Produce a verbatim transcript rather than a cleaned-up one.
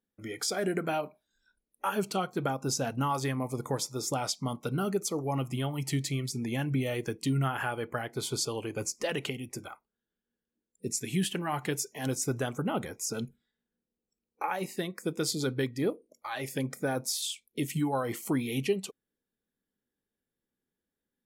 be excited about. I've talked about this ad nauseum over the course of this last month. The Nuggets are one of the only two teams in the N B A that do not have a practice facility that's dedicated to them. It's the Houston Rockets and it's the Denver Nuggets. And I think that this is a big deal. I think that's if you are a free agent